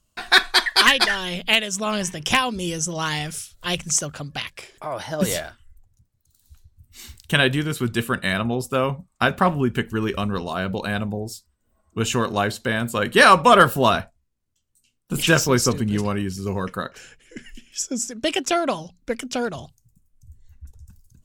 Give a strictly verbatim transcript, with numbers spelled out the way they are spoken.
I die, and as long as the cow me is alive, I can still come back. Oh, hell yeah. Can I do this with different animals, though? I'd probably pick really unreliable animals with short lifespans. Like, yeah, a butterfly. That's You're definitely so something you want to use as a Horcrux. So pick a turtle. Pick a turtle.